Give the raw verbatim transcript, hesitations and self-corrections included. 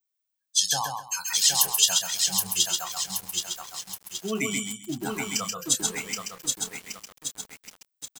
直到他开始走上生命的道路，玻璃误打误撞成为